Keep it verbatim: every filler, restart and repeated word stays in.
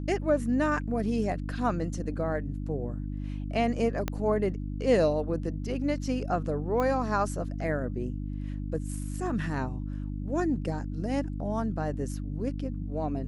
It was not what he had come into the garden for, and it accorded ill with the dignity of the royal house of Araby. But somehow one got led on by this wicked woman